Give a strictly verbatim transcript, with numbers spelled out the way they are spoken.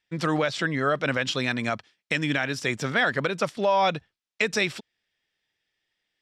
through Western Europe and eventually ending up in the United States of America. But it's a flawed, it's a